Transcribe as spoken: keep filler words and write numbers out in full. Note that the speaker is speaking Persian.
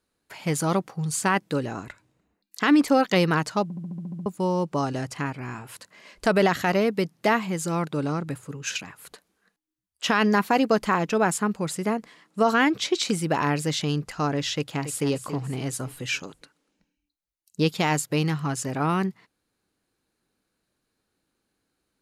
هزار و پانصد دلار. همینطور قیمت‌ها و بالاتر رفت تا بالاخره به ده هزار دلار به فروش رفت. چند نفری با تعجب از هم پرسیدن واقعاً چه چیزی به ارزش این تار شکسته کهنه اضافه شد؟ یکی از بین حاضران